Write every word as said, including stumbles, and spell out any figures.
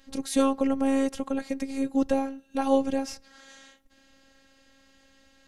Instrucción con los maestros, con la gente que ejecuta las obras.